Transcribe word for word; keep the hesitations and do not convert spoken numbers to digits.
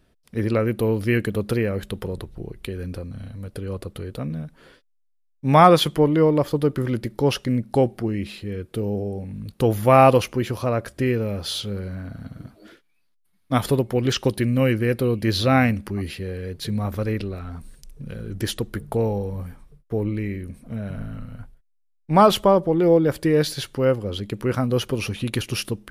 Ή δηλαδή το δύο και το τρία, όχι το πρώτο που okay, δεν ήταν μετριότατο ήταν. Μ' άρεσε πολύ όλο αυτό το επιβλητικό σκηνικό που είχε, το, το βάρος που είχε ο χαρακτήρας, ε, αυτό το πολύ σκοτεινό ιδιαίτερο design που είχε, έτσι μαυρίλα, ε, δυστοπικό, πολύ... Ε, μ' άρεσε πάρα πολύ όλη αυτή η αίσθηση που έβγαζε και που είχαν δώσει προσοχή και στους,